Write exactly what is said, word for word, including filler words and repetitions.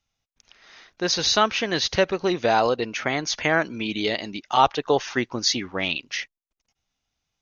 This assumption is typically valid in transparent media in the optical frequency range.